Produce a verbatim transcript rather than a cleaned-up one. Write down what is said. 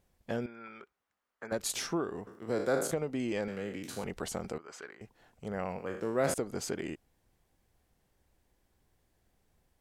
And and that's true, but that's going to be in maybe twenty percent of the city. You know, like the rest of the city